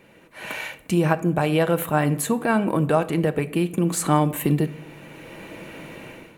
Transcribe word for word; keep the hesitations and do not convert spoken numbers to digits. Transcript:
Die hatten barrierefreien Zugang und dort in der Begegnungsraum findet